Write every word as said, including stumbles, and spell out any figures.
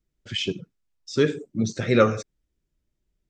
في الشتاء. صيف مستحيل اروح.